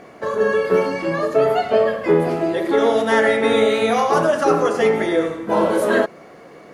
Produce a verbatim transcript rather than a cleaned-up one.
If you'll marry me, all others I'll forsake for you.